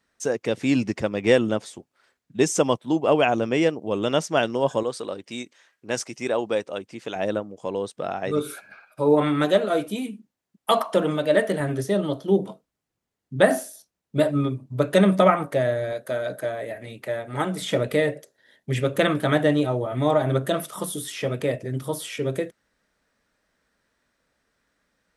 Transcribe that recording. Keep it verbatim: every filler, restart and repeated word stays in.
كفيلد كمجال نفسه لسه مطلوب قوي عالميا، ولا انا اسمع ان هو خلاص الاي تي ناس كتير قوي بقت اي تي في العالم وخلاص بقى عادي؟ بص، هو مجال الاي تي اكتر المجالات الهندسيه المطلوبه، بس ب- م- بتكلم طبعا ك ك ك يعني كمهندس شبكات، مش بتكلم كمدني او عماره. انا بتكلم في تخصص الشبكات، لان تخصص الشبكات